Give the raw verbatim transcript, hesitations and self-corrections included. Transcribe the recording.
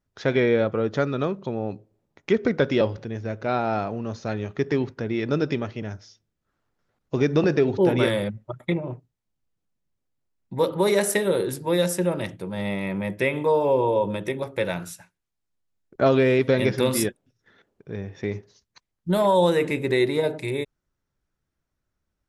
Ya que aprovechando, ¿no? Como, ¿qué expectativas vos tenés de acá a unos años? ¿Qué te gustaría? ¿Dónde te imaginas? ¿O qué, dónde te Uh, gustaría? me imagino. Vo- Voy a ser, voy a ser honesto, me, me tengo, me tengo esperanza. Ok, pero ¿en qué sentido? Entonces, Eh, sí. no de que creería que